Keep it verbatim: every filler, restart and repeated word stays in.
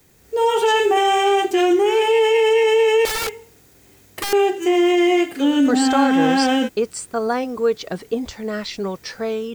Non jamais donné que des grenades. For starters, it's the language of international trade